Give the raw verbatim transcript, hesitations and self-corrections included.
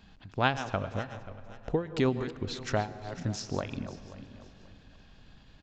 At last, however, poor Gilbert was trapped and slain.